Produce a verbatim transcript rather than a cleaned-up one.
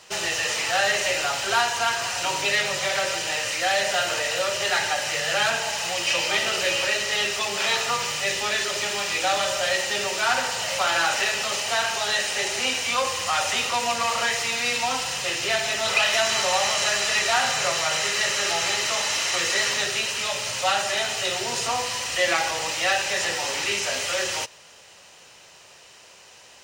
Necesidades en la plaza, no queremos que hagan sus necesidades alrededor de la catedral, mucho menos del frente del Congreso. Es por eso que hemos llegado hasta este lugar, para hacernos cargo de este sitio, así como lo recibimos. El día que nos vayamos lo vamos a entregar, pero a partir de este momento, pues este sitio va a ser de uso de la comunidad que se moviliza. Entonces,